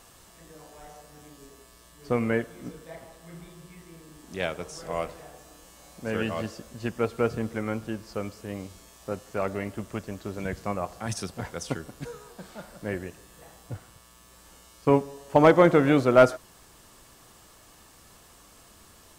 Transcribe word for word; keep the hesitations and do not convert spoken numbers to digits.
So maybe. Yeah, that's odd. Maybe odd. G plus plus implemented something that they are going to put into the next standard. I suspect that's true. Maybe. So from my point of view, the last